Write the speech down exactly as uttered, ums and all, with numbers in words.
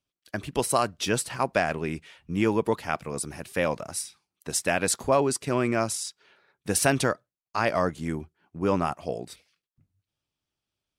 And people saw just how badly neoliberal capitalism had failed us. The status quo is killing us. The center, I argue, will not hold.